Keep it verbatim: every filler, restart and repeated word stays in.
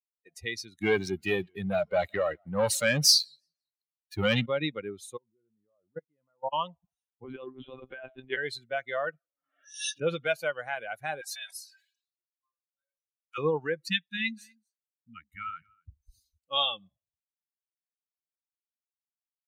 it tastes as good as it did in that backyard. No offense to anybody, but it was so good in the yard. Ricky, am I wrong? Was it really the best in Darius's backyard? That was the best I ever had it. I've had it since. The little rib tip things? Oh, my God. Um,